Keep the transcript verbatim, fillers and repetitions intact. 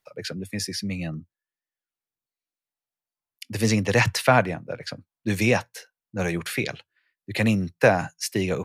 Liksom. Det finns liksom ingen det finns inget rättfärdigande. Liksom. Du vet när du har gjort fel. Du kan inte stiga upp